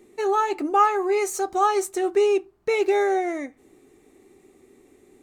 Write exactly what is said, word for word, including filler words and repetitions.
I like my resupplies to be bigger.